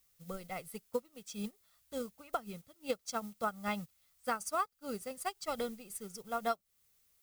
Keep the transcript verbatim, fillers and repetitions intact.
bởi đại dịch covid mười chín từ Quỹ Bảo hiểm Thất nghiệp trong toàn ngành, rà soát gửi danh sách cho đơn vị sử dụng lao động.